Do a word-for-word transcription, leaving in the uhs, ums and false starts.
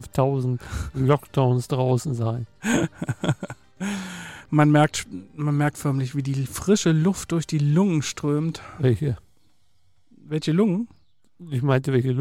tausend Lockdowns draußen sein. Man merkt, man merkt förmlich, wie die frische Luft durch die Lungen strömt. Welche? Welche Lungen? Ich meinte, welche Lungen?